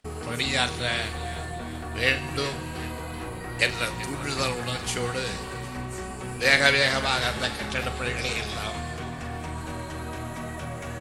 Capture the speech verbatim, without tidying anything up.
பணியாற்ற வேண்டும் என்ற தூண்டுதல் உணர்ச்சியோடு வேக வேகமாக அந்த கட்டடப் பணிகளை எல்லாம்